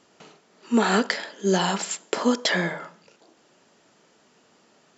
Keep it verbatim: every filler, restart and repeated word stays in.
Mark loves Porter.